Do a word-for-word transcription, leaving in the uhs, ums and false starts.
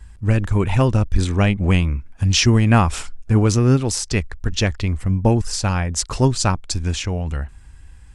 Redcoat held up his right wing, and sure enough, there was a little stick projecting from both sides close up to the shoulder.